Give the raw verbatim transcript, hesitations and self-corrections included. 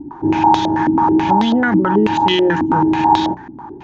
У меня болит сердце.